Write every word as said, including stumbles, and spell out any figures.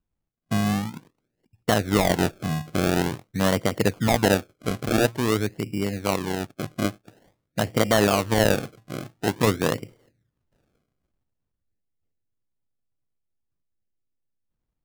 casual, assim, por, não era que era crescimento modesto, outro eu recebia valor, mas trabalhava poucos horas.